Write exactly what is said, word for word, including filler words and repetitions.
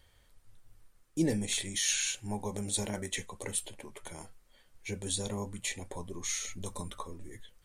Ile, myślisz, mogłabym zarabiać jako prostytutka, żeby zarobić na podróż dokądkolwiek?